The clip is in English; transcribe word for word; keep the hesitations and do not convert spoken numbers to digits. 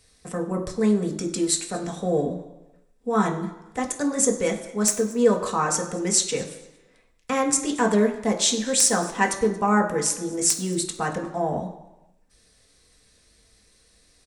were plainly deduced from the whole. One, that Elizabeth was the real cause of the mischief, and the other that she herself had been barbarously misused by them all.